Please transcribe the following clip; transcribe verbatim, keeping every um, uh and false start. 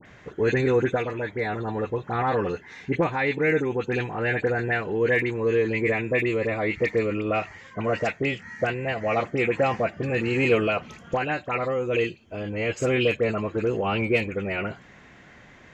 ഏതെങ്കിലും ഒരു കളറിലൊക്കെയാണ് നമ്മളിപ്പോൾ കാണാറുള്ളത്. ഇപ്പോൾ ഹൈബ്രിഡ് രൂപത്തിലും അതിനൊക്കെ തന്നെ ഒരടി മുതൽ അല്ലെങ്കിൽ രണ്ടടി വരെ ഹൈറ്റൊക്കെ ഉള്ള നമ്മളെ ചട്ടി തന്നെ വളർത്തിയെടുക്കാൻ പറ്റുന്ന രീതിയിലുള്ള പല കളറുകളിൽ നഴ്സറിയിലൊക്കെ നമുക്കിത് വാങ്ങിക്കാൻ കിട്ടുന്നതാണ്.